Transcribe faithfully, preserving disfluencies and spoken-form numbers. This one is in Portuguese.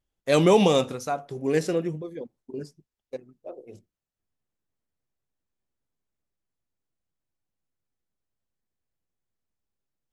É o meu mantra, sabe? Turbulência não derruba avião. Turbulência não derruba avião.